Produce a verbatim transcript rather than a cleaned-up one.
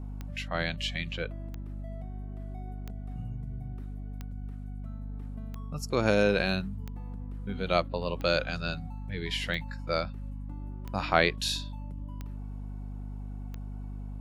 try and change it. Let's go ahead and move it up a little bit and then maybe shrink the, the height.